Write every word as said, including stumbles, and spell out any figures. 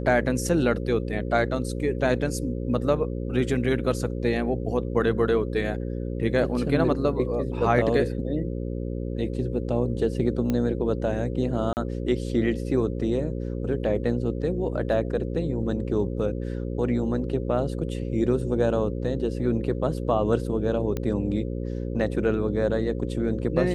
Titans से लड़ते होते हैं। टाइटन्स के टाइटन्स मतलब रिजनरेट कर सकते हैं, वो बहुत बड़े बड़े होते हैं, ठीक है। अच्छा, उनके ना मतलब हाइट के एक चीज बताओ, जैसे कि तुमने मेरे को बताया कि हाँ एक शील्ड सी होती है और टाइटन्स होते हैं वो अटैक करते हैं ह्यूमन के ऊपर, और ह्यूमन के पास कुछ हीरोज वगैरह होते हैं, जैसे कि उनके पास पावर्स वगैरह होती होंगी नेचुरल वगैरह या कुछ भी उनके पास